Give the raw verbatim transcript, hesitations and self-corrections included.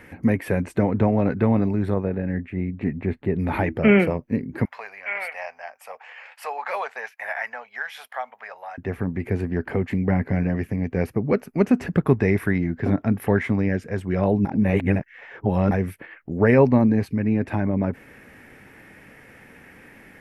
Makes sense. Don't don't want to don't want to lose all that energy j- just getting the hype up. Mm. So completely understand that. So so we'll go with this. And I know yours is probably a lot different because of your coaching background and everything like this. But what's what's a typical day for you? Because unfortunately, as as we all know, well, I've railed on this many a time on my